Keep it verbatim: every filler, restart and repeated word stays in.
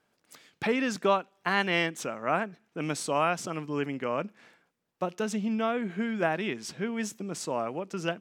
Peter's got an answer, right? The Messiah, Son of the living God. But does he know who that is? Who is the Messiah? What does that